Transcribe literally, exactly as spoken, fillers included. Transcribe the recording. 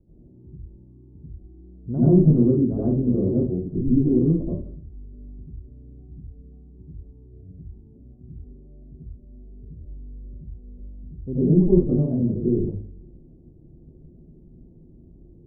Now we have already widened our level to view a little up. It imports without any material.